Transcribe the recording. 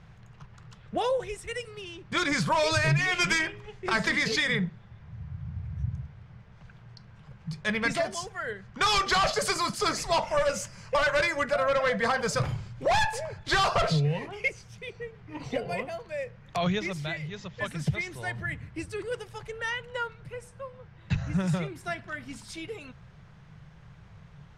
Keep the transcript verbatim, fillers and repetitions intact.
Whoa, he's hitting me! Dude, he's rolling into the... I think he's cheating. Any med kits? All over. No, Josh, this is so small for us. All right, ready? We're gonna run away behind this. What? Josh! What? He's cheating. Get my helmet. Oh, he has he's a ma he has a fucking pistol. Stream sniper. He's doing it with a fucking Magnum pistol. He's a stream sniper. He's cheating.